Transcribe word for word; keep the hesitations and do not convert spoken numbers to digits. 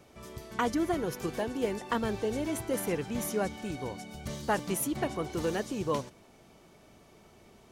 Ayúdanos tú también a mantener este servicio activo. Participa con tu donativo